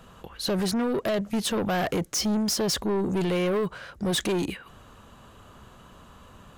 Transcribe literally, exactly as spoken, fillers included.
Så hvis nu, at vi to var et team, så skulle vi lave måske